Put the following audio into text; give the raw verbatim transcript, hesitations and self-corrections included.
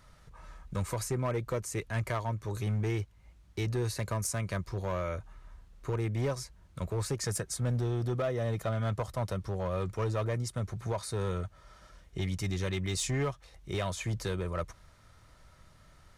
Donc forcément les cotes c'est un virgule quarante pour Green Bay et deux virgule cinquante-cinq hein, pour, euh, pour les Bears. Donc on sait que cette semaine de, de bye elle est quand même importante hein, pour, euh, pour les organismes, pour pouvoir se éviter déjà les blessures et ensuite ben voilà.